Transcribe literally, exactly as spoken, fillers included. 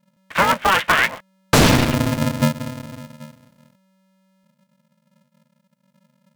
Forward flashbang.